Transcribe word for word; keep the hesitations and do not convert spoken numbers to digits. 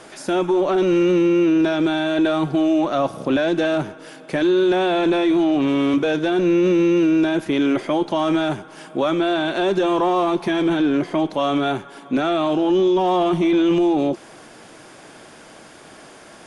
يحسب أن ماله أخلده كلا لينبذن في الحطمة وما أدراك ما الحطمة نار الله الموقدة